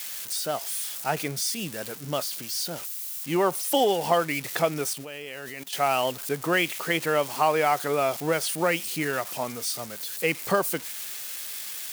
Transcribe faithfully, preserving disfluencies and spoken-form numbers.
itself. I can see that it must be so. You are foolhardy to come this way, arrogant child. The great crater of Haleakala rests right here upon the summit. A perfect